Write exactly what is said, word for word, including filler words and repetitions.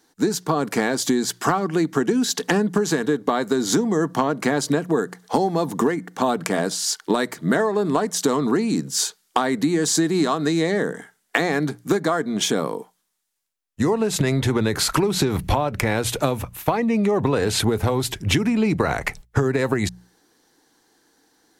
This podcast is proudly produced and presented by the Zoomer Podcast Network, home of great podcasts like Marilyn Lightstone Reads, Idea City on the Air, and The Garden Show. You're listening to an exclusive podcast of Finding Your Bliss with host Judy Liebrack, heard every